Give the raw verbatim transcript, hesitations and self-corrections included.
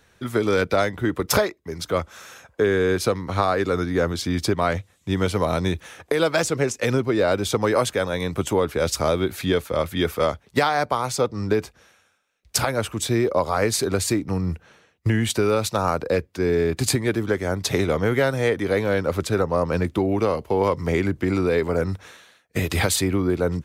tilfældet, at der er en kø på tre mennesker, øh, som har et eller andet, de gerne vil sige til mig, Nima Samani, eller hvad som helst andet på hjertet, så må I også gerne ringe ind på tooghalvfjerds tredive fireogfyrre fireogfyrre. Jeg er bare sådan lidt trænger sgu til at rejse eller se nogle nye steder snart, at øh, det tænker jeg, det vil jeg gerne tale om. Jeg vil gerne have, at de ringer ind og fortæller mig om anekdoter og prøver at male et billede af, hvordan øh, det har set ud et eller andet